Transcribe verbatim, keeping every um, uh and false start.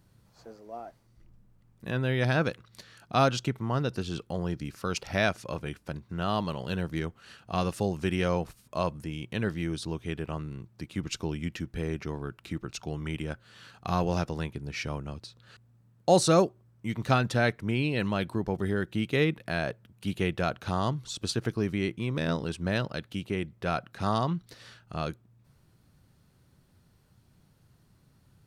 Says a lot. And there you have it. Uh, just keep in mind that this is only the first half of a phenomenal interview. Uh, the full video of the interview is located on the Kubert School YouTube page over at Kubert School Media. Uh, we'll have a link in the show notes. Also, you can contact me and my group over here at Geekade at geekade dot com. Specifically via email is mail at geekade dot com. Uh,